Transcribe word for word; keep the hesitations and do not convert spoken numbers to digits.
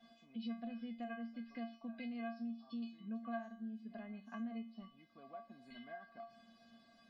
že brzy teroristické skupiny rozmístí nukleární zbraně v Americe.